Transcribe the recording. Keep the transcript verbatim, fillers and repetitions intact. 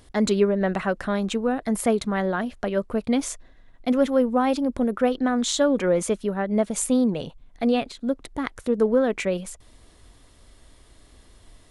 And do you remember how kind you were, and saved my life by your quickness, and went away riding upon a great man's shoulder as if you had never seen me, and yet looked back through the willow trees?